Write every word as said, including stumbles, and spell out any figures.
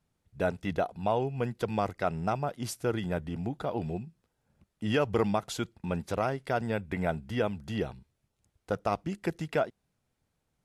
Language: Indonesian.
dan tidak mau mencemarkan nama istrinya di muka umum, ia bermaksud menceraikannya dengan diam-diam. Tetapi ketika